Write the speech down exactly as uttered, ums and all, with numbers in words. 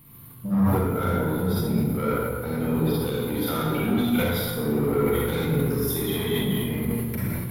But I was listening, but I noticed that you sounded stressed when you were explaining the situation to me.